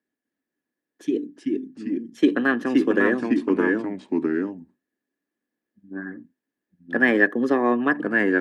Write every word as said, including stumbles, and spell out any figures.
Chị chị chị chị có nằm trong số đấy không? Trong số đấy không? Trong số đấy không? Cái này là cũng do mắt, cái này là